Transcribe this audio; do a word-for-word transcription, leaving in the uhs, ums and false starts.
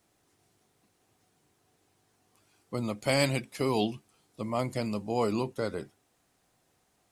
When the pan had cooled, the monk and the boy looked at it.